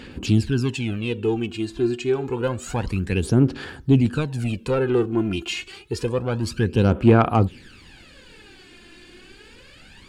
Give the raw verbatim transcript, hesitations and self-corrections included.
cincisprezece iunie două mii cincisprezece e un program foarte interesant dedicat viitoarelor mămici. Este vorba despre terapia